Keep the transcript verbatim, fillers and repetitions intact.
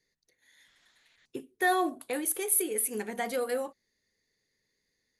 Então, eu esqueci, assim, na verdade, eu, eu